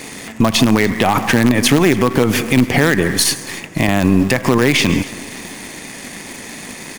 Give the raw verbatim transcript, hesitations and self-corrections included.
much in the way of doctrine. It's really a book of imperatives and declarations.